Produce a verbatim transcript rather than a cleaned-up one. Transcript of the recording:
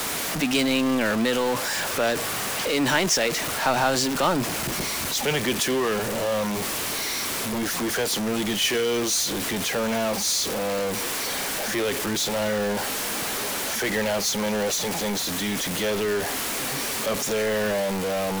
beginning or middle, but in hindsight, how how's it gone? It's been a good tour. Um, we've we've had some really good shows, good turnouts. Uh, I feel like Bruce and I are figuring out some interesting things to do together up there, and um,